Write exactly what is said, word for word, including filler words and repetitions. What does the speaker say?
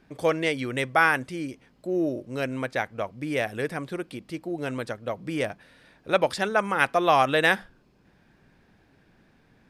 คนเนี่ยอยู่ในบ้านที่กู้เงินมาจากดอกเบี้ยหรือทำธุรกิจที่กู้เงินมาจากดอกเบี้ยแล้วบอกฉันละหมาดตลอดเลยนะ